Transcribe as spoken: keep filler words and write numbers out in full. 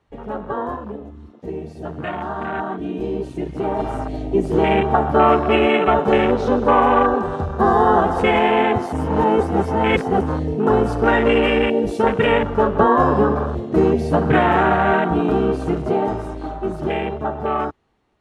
Тобою ты собрание сердец, излей потоки воды живой. Отец, слышно, слышно, мы склонимся пред Тобою, ты собрание сердец, излей потоки.